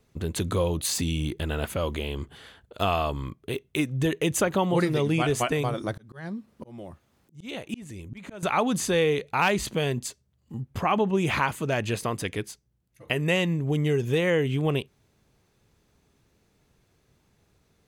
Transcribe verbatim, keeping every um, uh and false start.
than to go see an N F L game. Um, it, it it's like almost an elitist by, by, thing. By like a grand or more? Yeah, easy. Because I would say I spent probably half of that just on tickets. And then when you're there, you want to